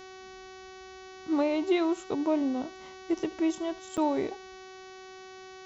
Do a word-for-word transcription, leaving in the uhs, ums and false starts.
моя девушка больна это песня цоя